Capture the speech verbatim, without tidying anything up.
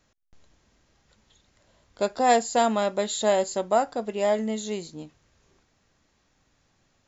какая самая большая собака в реальной жизни